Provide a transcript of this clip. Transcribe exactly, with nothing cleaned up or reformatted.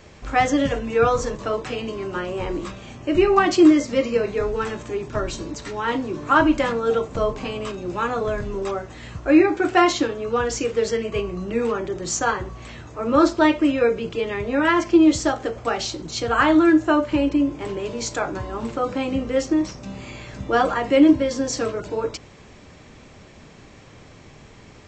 president of Murals and Folk Painting in Miami. If you're watching this video, you're one of three persons. One, you've probably done a little folk painting, you want to learn more, or you're a professional and you want to see if there's anything new under the sun. Or most likely you're a beginner and you're asking yourself the question, should I learn folk painting and maybe start my own folk painting business? Well, I've been in business over fourteen